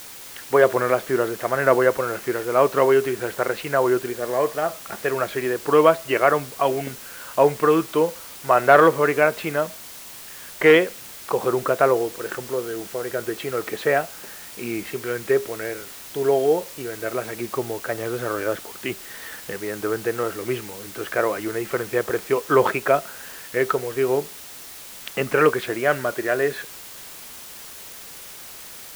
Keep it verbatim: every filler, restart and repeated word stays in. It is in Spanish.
voy a poner las fibras de esta manera, voy a poner las fibras de la otra, voy a utilizar esta resina, voy a utilizar la otra, hacer una serie de pruebas, llegar a un, a un, a un producto, mandarlo a fabricar a China, que coger un catálogo, por ejemplo, de un fabricante chino, el que sea, y simplemente poner tu logo y venderlas aquí como cañas desarrolladas por ti. Evidentemente no es lo mismo. Entonces, claro, hay una diferencia de precio lógica, eh, como os digo, entre lo que serían materiales